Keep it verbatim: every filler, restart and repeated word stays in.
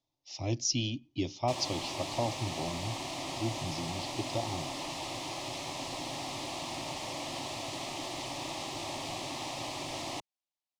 Falls Sie Ihr Fahrzeug verkaufen wollen, rufen Sie mich bitte an.